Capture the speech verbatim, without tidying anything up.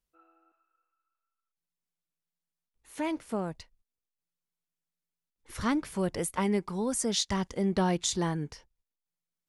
Frankfurt. Frankfurt ist eine große Stadt in Deutschland.